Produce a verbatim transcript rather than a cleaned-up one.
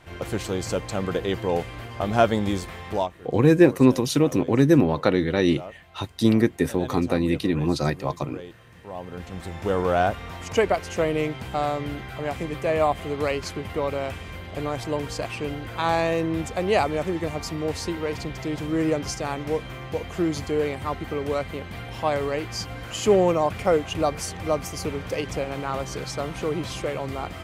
officially September to April, I'm having these blockers. 俺でこの素人の俺でも分かるぐらいハッキングってそう簡単にできるものじゃないって分かるの。In terms of where we're at. Straight back to training. Um, I mean, I think the day after the race, we've got a, a nice long session, and and yeah, I mean, I think we're going to have some more seat racing to do to really understand what what crews are doing and how people are working at higher rates. Sean, our coach, loves loves the sort of data and analysis, so I'm sure he's straight on that.